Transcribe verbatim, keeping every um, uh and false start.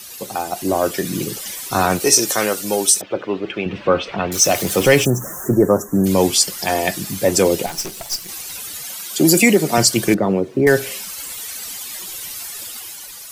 uh, larger yield. And this is kind of most applicable between the first and the second filtrations to give us the most uh, benzoic acid recipe. So there's a few different answers you could have gone with here.